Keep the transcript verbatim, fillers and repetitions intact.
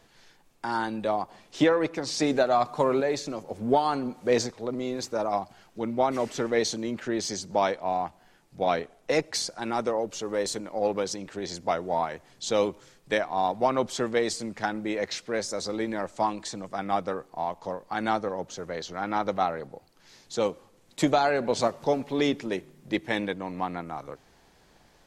And uh, here we can see that a correlation of, of one basically means that uh, when one observation increases by uh, by x, another observation always increases by y. So there are, one observation can be expressed as a linear function of another uh, cor another observation, another variable. So two variables are completely dependent on one another.